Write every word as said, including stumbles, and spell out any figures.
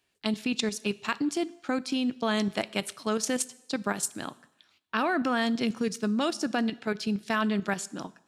and features a patented protein blend that gets closest to breast milk. Our blend includes the most abundant protein found in breast milk,